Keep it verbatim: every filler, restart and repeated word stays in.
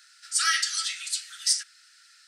Scientology needs to really step